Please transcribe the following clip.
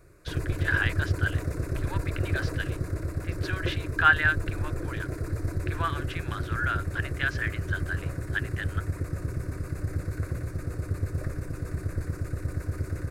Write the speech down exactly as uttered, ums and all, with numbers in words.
सुकीचे हायक आसताले किंवा पिकनीक आसताली ती चडशी काल्या किंवा कुळ्या किंवा आमची माजोर्डा आनी त्या सायडीन जाताली. आनी तेन्ना